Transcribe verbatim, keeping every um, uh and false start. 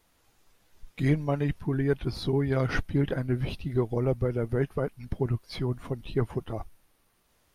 Genmanipuliertes Soja spielt eine wichtige Rolle bei der weltweiten Produktion von Tierfutter.